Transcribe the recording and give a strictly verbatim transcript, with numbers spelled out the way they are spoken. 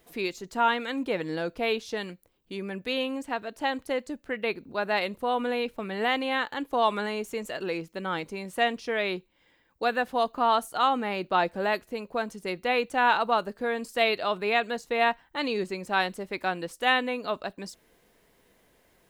future time and given location. Human beings have attempted to predict weather informally for millennia and formally since at least the nineteenth century. Weather forecasts are made by collecting quantitative data about the current state of the atmosphere and using scientific understanding of atmospheric